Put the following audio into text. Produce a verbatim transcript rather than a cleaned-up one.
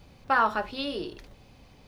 เปล่าค่ะพี่